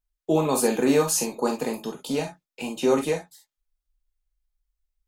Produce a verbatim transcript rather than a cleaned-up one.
Unos del río se encuentra en Turquía, en Georgia,